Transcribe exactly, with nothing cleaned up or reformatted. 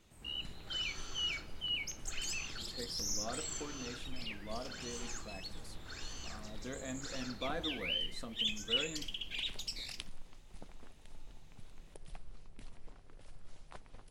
It takes a lot of coordination and a lot of daily practice. Uh, there, and, and by the way, something very important.